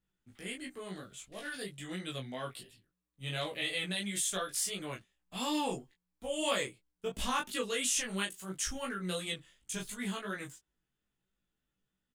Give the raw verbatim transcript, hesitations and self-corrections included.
baby boomers, what are they doing to the market here? You know, and, and then you start seeing going, oh, boy, the population went from two hundred million to three hundred